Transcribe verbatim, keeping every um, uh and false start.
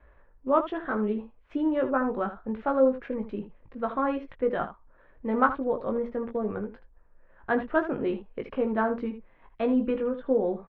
Roger Hamley, Senior Wrangler and Fellow of Trinity, to the highest bidder, no matter what honest employment, and presently it came down to any bidder at all.